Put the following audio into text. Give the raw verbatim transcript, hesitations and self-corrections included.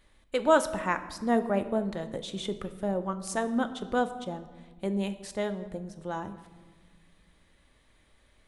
It was, perhaps, no great wonder that she should prefer one so much above Jem in the external things of life.